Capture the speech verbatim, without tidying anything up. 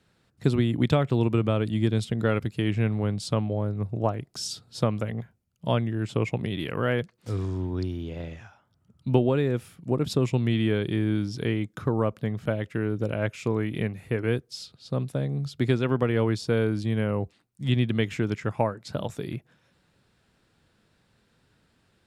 because we, we talked a little bit about it. You get instant gratification when someone likes something on your social media, right? Oh, yeah. But what if what if social media is a corrupting factor that actually inhibits some things? Because everybody always says, you know, you need to make sure that your heart's healthy.